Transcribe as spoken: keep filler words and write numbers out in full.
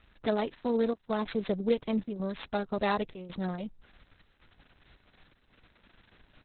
Delightful little flashes of wit and humor sparkled out occasionally.